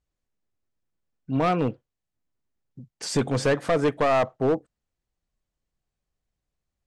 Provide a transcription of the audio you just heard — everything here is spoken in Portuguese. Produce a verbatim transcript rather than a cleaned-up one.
Mano, você consegue fazer com a pouco.